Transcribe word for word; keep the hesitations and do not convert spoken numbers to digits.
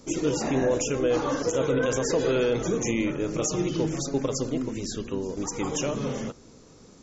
Przede wszystkim łączymy znakomite zasoby ludzi, pracowników, współpracowników Instytutu Mickiewicza.